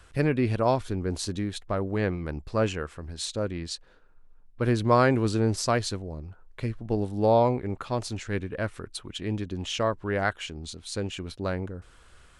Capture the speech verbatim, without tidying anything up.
Kennedy had often been seduced by whim and pleasure from his studies, but his mind was an incisive one, capable of long and concentrated efforts which ended in sharp reactions of sensuous languor.